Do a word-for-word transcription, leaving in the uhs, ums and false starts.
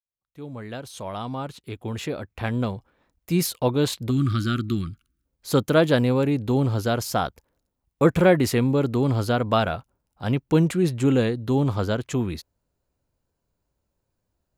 त्यो म्हणल्यार सोळा मार्च एकुणशें अठ्ठ्याण्णव, तीस ऑगस्ट दोन हजार दोन, सतरा जानेवारी दोन हजार सात, अठरा डिसेंबर दोन हजार बारा आनी पंचवीस जुलय दोन हजार चोवीस.